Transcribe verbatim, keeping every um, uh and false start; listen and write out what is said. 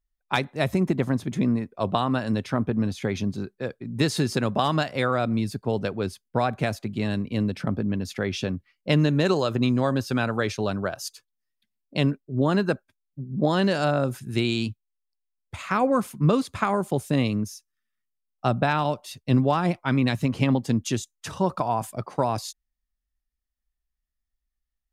I, I think the difference between the Obama and the Trump administrations, uh, this is an Obama era musical that was broadcast again in the Trump administration in the middle of an enormous amount of racial unrest. And one of the one of the powerful, most powerful things about, and why, I mean, I think Hamilton just took off across